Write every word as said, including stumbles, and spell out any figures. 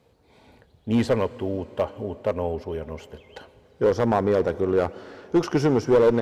niin sanottu uutta, uutta nousua ja nostetta. Joo, samaa mieltä kyllä. Ja yksi kysymys vielä ennen